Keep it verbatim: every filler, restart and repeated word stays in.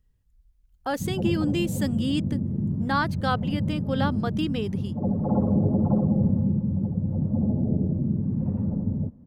असें गी उं'दी संगीत, नाच काबलियतें कोला मती मेद ही।